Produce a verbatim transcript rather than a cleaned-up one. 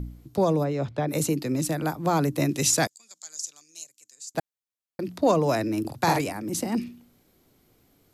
puoluejohtajan esiintymisellä vaalitentissä, kuinka paljon sillä on merkitystä puolueen niin kuin pärjäämiseen?